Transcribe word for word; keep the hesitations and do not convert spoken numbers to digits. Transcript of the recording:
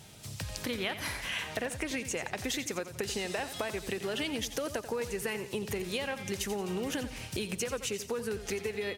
Привет! Расскажите, опишите, вот точнее, да, в паре предложений, что такое дизайн интерьеров, для чего он нужен и где вообще используют три дэ